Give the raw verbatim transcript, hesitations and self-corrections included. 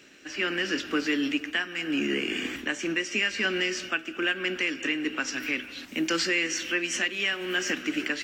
Después del dictamen y de las investigaciones, particularmente del tren de pasajeros. Entonces, revisaría una certificación.